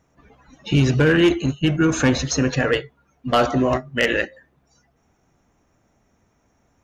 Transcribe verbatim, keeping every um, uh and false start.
He is buried in Hebrew Friendship Cemetery, Baltimore, Maryland.